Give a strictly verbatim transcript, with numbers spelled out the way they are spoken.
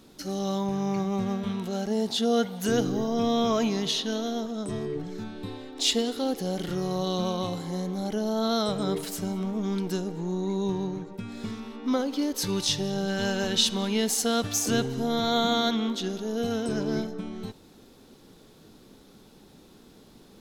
تا اونور جاده های شب چقدر راه نرفته مونده بود، مگه تو چشمای سبز پنجره